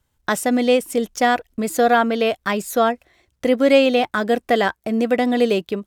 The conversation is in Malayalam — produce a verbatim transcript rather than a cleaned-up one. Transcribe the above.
അസമിലെ സിൽച്ചാർ, മിസോറാമിലെ ഐസ്വാൾ, ത്രിപുരയിലെ അഗർത്തല എന്നിവിടങ്ങളിലേക്കും